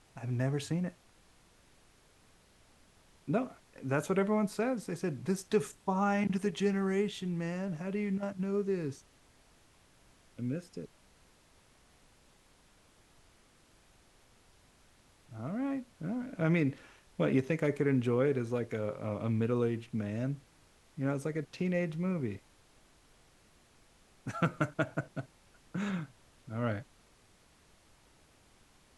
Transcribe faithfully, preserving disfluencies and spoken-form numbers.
I've never seen it. No, that's what everyone says. They said this defined the generation, man. How do you not know this? I missed it. All right, all right. I mean, what you think I could enjoy it as like a a, a middle-aged man? You know, it's like a teenage movie. All right.